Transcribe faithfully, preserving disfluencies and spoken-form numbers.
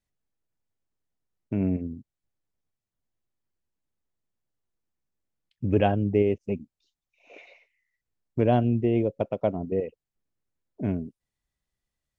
うん。ブランデー戦記。ブランデーがカタカナで、うん。